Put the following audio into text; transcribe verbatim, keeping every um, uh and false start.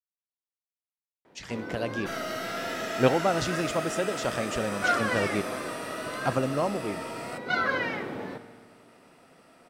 ממשיכים כרגיל. לרוב האנשים זה נשמע בסדר שהחיים שלהם ממשיכים כרגיל, אבל הם לא אמורים.